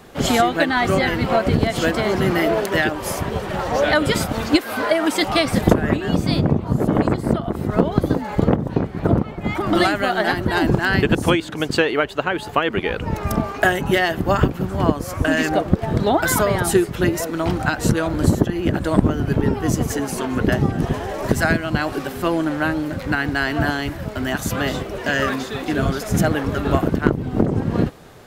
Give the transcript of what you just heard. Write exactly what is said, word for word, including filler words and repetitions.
She organised everybody, yes she, she did. Running in the house. It was just, you, it was a case of freezing. You just sort of froze and couldn't, couldn't believe what had happened. Did the police come and take you out to the house, the fire brigade? Uh, yeah, what happened was, um, I saw two policemen on, actually on the street. I don't know whether they've been visiting somebody, because I ran out with the phone and rang nine nine nine and they asked me, um, you know, telling them what had happened.